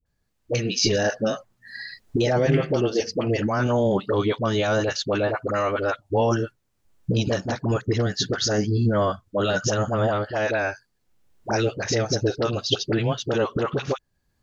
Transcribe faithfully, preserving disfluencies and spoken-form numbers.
en mi ciudad, ¿no? Y era verlo todos los días con mi hermano, luego yo cuando llegaba de la escuela era ponerme a ver Dragon Ball, e intentar convertirme en Super Saiyajin o, o lanzar una Kamehameha era algo que hacíamos entre todos nuestros primos, pero creo que fue